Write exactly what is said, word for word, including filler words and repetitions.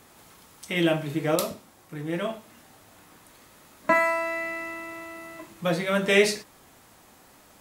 el amplificador. Primero, básicamente es